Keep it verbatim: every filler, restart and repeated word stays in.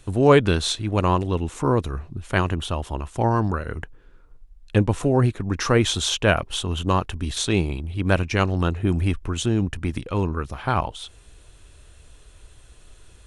To avoid this, he went on a little further and found himself on a farm road. And before he could retrace his steps so as not to be seen, he met a gentleman whom he presumed to be the owner of the house.